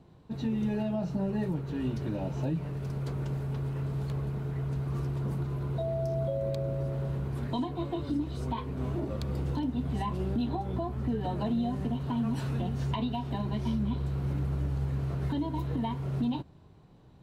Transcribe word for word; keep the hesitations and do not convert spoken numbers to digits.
ご注意が出ますのでご注意ください。お待たせしました。本日は日本航空をご利用くださいましてありがとうございます。このバスは皆